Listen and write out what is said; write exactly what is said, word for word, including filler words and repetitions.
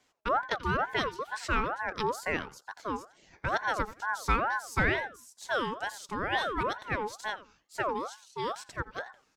Then the sound and sounds because as of some science to the story when it comes to some misuse to it.